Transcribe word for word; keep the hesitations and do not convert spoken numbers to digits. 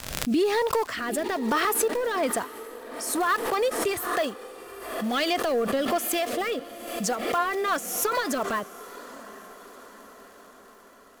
बिहानको खाजा त बासी पो रहेछ, स्वाद पनि त्यस्तै। मैले त होटलको सेफलाई झपार्न सम झपार।